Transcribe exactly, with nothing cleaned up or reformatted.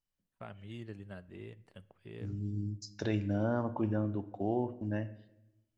Família ali na dele, tranquilo. E treinando, cuidando do corpo, né?